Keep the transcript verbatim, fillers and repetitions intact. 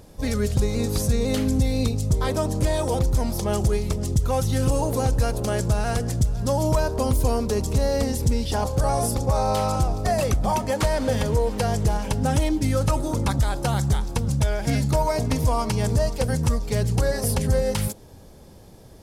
Spirit lives in me. I don't care what comes my way, cause Jehovah got my back. No weapon formed against me shall prosper. Hey, Ogeneme Ogaga, na him be Odogu Akataka. He goeth before me and make every crooked way straight.